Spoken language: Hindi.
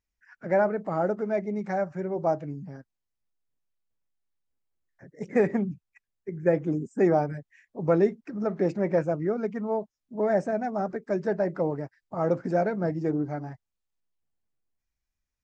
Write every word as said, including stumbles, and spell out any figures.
अगर आपने पहाड़ों पे मैगी नहीं खाया फिर वो बात नहीं है यार। एग्जैक्टली exactly, सही बात है। वो भले ही मतलब टेस्ट में कैसा भी हो, लेकिन वो वो ऐसा है ना, वहाँ पे कल्चर टाइप का हो गया, पहाड़ों पे जा रहे हो मैगी जरूर खाना है।